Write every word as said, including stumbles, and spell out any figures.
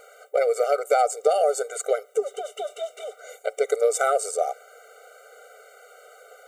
when it was one hundred thousand dollars and just going and picking those houses off.